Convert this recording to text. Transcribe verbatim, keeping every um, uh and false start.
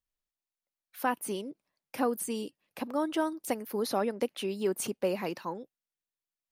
發展、購置及安裝政府所用的主要設備系統